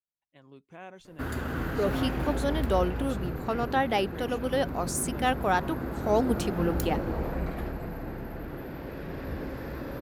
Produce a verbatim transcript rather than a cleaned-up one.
প্ৰশিক্ষকজনে দলটোৰ বিফলতাৰ দায়িত্ব ল'বলৈ অস্বীকাৰ কৰাটো খং উঠিবলগীয়া।